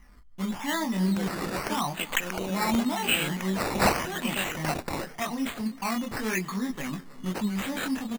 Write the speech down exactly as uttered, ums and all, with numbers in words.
Inherent in music itself, while measure is to a certain extent at least an arbitrary grouping with musicians of the